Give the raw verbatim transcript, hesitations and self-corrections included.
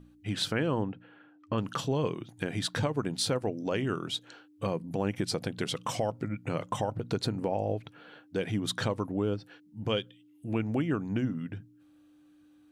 He's found unclothed. Now, he's covered in several layers of blankets. I think there's a carpet, uh, carpet that's involved that he was covered with. But when we are nude,